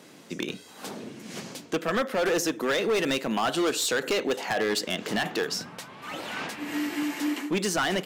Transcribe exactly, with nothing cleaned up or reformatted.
P C B. The Permaproto is a great way to make a modular circuit with headers and connectors. We designed the